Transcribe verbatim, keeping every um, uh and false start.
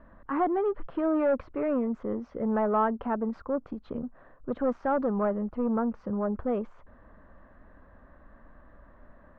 I had many peculiar experiences in my log cabin school teaching, which was seldom more than three months in one place.